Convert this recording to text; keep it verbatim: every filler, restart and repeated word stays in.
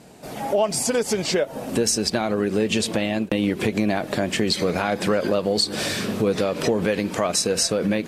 on citizenship. This is not a religious ban. You're picking out countries with high threat levels, with a poor vetting process, so it make,